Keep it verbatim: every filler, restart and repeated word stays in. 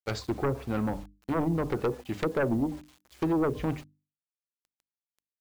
reste quoi finalement? Imagine dans ta tête, tu fais ta vie, tu fais des actions, tu